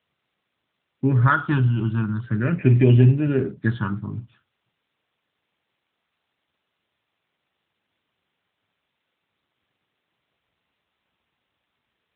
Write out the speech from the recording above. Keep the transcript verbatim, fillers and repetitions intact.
Bu herkes üzerinde söylüyorum. Türkiye özelinde de geçerli tabii ki.